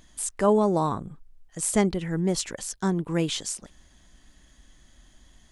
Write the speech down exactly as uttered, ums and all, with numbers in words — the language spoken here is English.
"Go along," assented her mistress ungraciously.